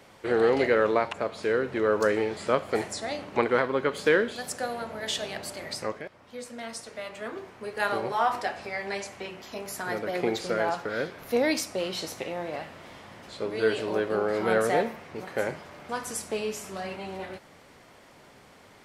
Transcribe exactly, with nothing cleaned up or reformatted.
In her room, we got our laptops there, do our writing and stuff. And that's right. Want to go have a look upstairs? Let's go, and we're going to show you upstairs. Okay. Here's the master bedroom. We've got cool. a loft up here, a nice big king size Another bed, king which we size love. Bed. Very spacious area. So really there's a living room and everything. Okay. Lots of, lots of space, lighting, and everything.